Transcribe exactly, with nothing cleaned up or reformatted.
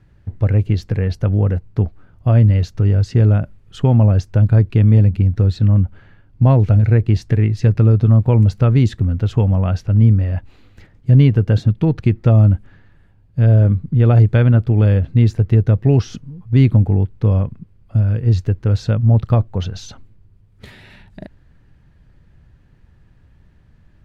rekistereistä vuodettu aineisto, ja siellä suomalaistaan kaikkein mielenkiintoisin on Maltan rekisteri. Sieltä löytyy noin kolmesataaviisikymmentä suomalaista nimeä, ja niitä tässä nyt tutkitaan, ja lähipäivänä tulee niistä tietoa plus viikon kuluttua esitettävässä M O T kakkosessa.